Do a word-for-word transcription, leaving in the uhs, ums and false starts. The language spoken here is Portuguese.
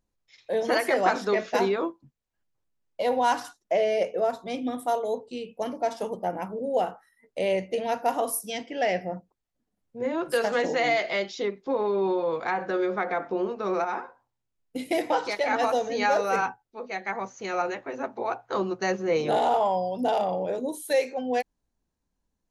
Eu Será que é por causa do frio? Eu acho, é, eu acho, minha irmã falou que quando o cachorro está na rua, é, tem uma carrocinha que leva. Meu Deus, mas é, é tipo a Dama e o Vagabundo lá? Eu acho que a carrocinha lá, assim. Porque a carrocinha lá não é coisa boa, não, no desenho. Não, não, eu não sei como é.